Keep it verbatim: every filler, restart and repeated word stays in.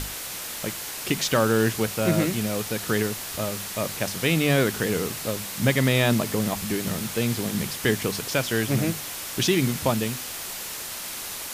like Kickstarters with uh, mm-hmm. you know, the creator of, of Castlevania, the creator of, of Mega Man, like going off and doing their own things and wanting to make spiritual successors mm-hmm. and then receiving funding.